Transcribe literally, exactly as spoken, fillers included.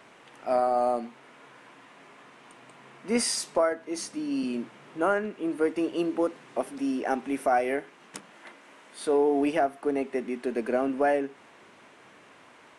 Um, this part is the non-inverting input of the amplifier. So we have connected it to the ground wire.